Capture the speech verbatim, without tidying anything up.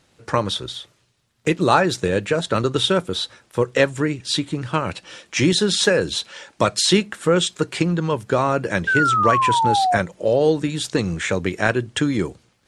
promises. It lies there just under the surface for every seeking heart. Jesus says, "But seek first the kingdom of God and his righteousness, and all these things shall be added to you."